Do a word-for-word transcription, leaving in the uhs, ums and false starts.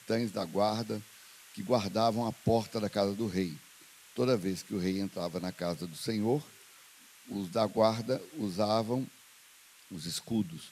capitães da guarda que guardavam a porta da casa do rei. Toda vez que o rei entrava na casa do Senhor, os da guarda usavam os escudos.